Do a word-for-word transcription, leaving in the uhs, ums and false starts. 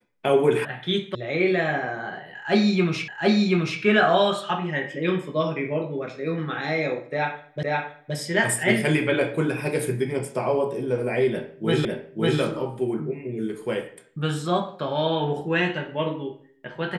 اول حاجه. اكيد طبعاً. العيله، اي مش اي مشكله اه اصحابي هتلاقيهم في ظهري برضه، وهتلاقيهم معايا وبتاع بتاع بس لا اصل عيلتي. خلي بالك كل حاجه في الدنيا تتعوض الا العيله، بز... والا والا بز... الاب والام والاخوات. بالظبط اه، واخواتك برضه، اخواتك